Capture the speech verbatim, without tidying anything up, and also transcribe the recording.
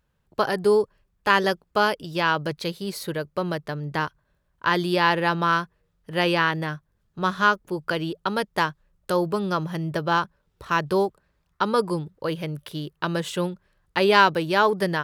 ꯑꯗꯨ ꯇꯥꯂꯛꯄ ꯌꯥꯕ ꯆꯍꯤ ꯁꯨꯔꯛꯄ ꯃꯇꯝꯗ ꯑꯥꯂꯤꯌꯥ ꯔꯥꯃꯥ ꯔꯥꯌꯥꯅ ꯃꯍꯥꯛꯄꯨ ꯀꯔꯤ ꯑꯃꯇ ꯇꯧꯕ ꯉꯝꯍꯟꯗꯕ ꯐꯥꯗꯣꯛ ꯑꯃꯒꯨꯝ ꯑꯣꯏꯍꯟꯈꯤ ꯑꯃꯁꯨꯡ ꯑꯌꯥꯕ ꯌꯥꯎꯗꯅ